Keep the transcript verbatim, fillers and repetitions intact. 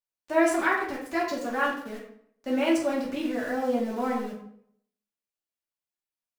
There are some architect sketches around here. The man's going to be here early in the morning.